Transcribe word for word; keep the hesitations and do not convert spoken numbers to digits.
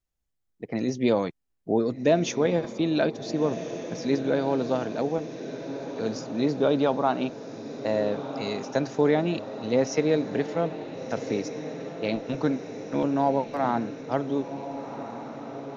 ده كان الاس بي اي. وقدام شويه في الاي تو سي برضه، بس الاس بي اي هو اللي ظهر الاول. الاس بي اي دي عباره عن ايه؟ ستاند فور يعني اللي هي سيريال بريفرال انترفيس. يعني ممكن نقول ان هو عباره عن هاردوير